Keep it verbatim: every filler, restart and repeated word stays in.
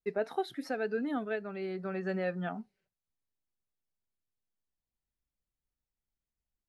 C'est pas trop ce que ça va donner en vrai dans les, dans les années à venir, hein.